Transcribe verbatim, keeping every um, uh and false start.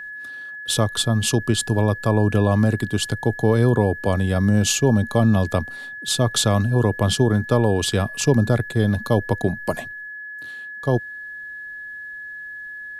Saksan supistuvalla taloudella on merkitystä koko Euroopan ja myös Suomen kannalta. Saksa on Euroopan suurin talous ja Suomen tärkein kauppakumppani. Kaup-